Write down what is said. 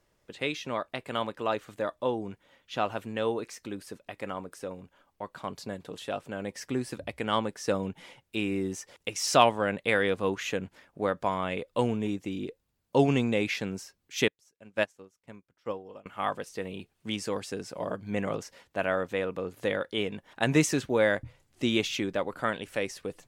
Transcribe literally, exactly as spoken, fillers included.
habitation or economic life of their own shall have no exclusive economic zone or continental shelf. Now, an exclusive economic zone is a sovereign area of ocean whereby only the owning nations' ships and vessels can patrol and harvest any resources or minerals that are available therein. And this is where the issue that we're currently faced with